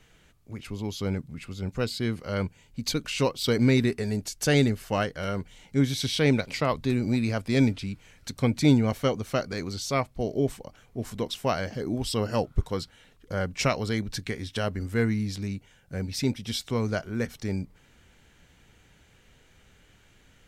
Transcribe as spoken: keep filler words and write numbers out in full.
which was also an, which was impressive. Um, he took shots, so it made it an entertaining fight. Um, it was just a shame that Trout didn't really have the energy to continue. I felt the fact that it was a southpaw orthodox fighter also helped because uh, Trout was able to get his jab in very easily. Um, he seemed to just throw that left in